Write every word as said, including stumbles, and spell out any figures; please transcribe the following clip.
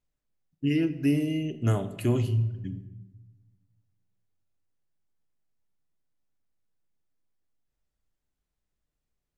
Meu Deus. Não, que horrível.